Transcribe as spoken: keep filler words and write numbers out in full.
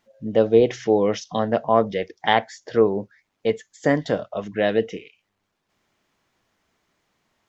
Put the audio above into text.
The weight force on the object acts through its center of gravity.